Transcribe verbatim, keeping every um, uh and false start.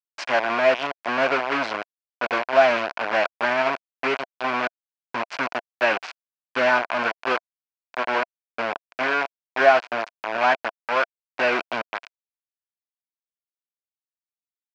Now imagine another reason for the laying of that round, big human contented face down on the foot floor in pure drowsiness and lack of work day interest.